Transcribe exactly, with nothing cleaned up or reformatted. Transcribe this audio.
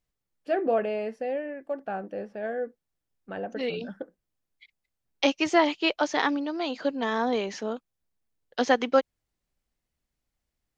Ser bore, ser cortante, ser mala Sí. persona. Es que, ¿sabes qué? O sea, a mí no me dijo nada de eso. O sea, tipo,